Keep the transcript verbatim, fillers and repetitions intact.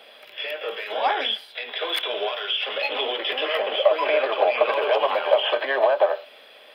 Tampa Bay waters and coastal waters from Englewood to Tarpon Springs are favorable for the development of severe weather.